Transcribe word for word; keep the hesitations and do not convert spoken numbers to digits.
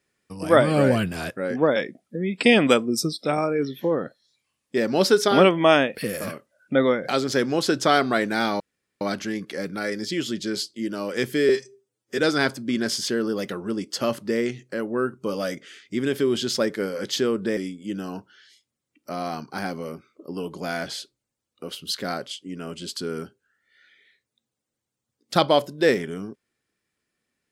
Like, right, oh, right, why not? Right, right. I mean, you can let loose. That's what the holidays are for. Yeah, most of the time. One of my yeah. Uh, no, go ahead. I was gonna say most of the time right now I drink at night, and it's usually just you know if it it doesn't have to be necessarily like a really tough day at work, but like even if it was just like a, a chill day, you know, um, I have a, a little glass of some scotch, you know, just to top off the day, dude.